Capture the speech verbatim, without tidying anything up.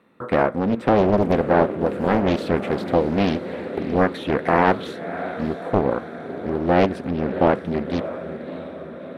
workout. Let me tell you a little bit about what my research has told me. It works your abs, your core, your legs, and your butt, and your deep